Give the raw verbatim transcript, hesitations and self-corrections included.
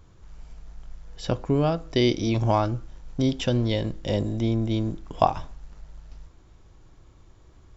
Sakura Teng Ying Hua Lee Cheng Yan and Linn in Hua